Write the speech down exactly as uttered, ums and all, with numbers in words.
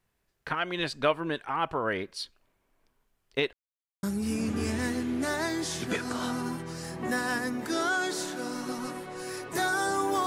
communist government operates, it